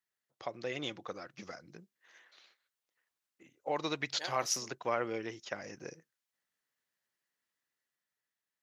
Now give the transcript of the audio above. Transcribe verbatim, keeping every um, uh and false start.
Panda'ya niye bu kadar güvendin? Orada da bir tutarsızlık var böyle hikayede.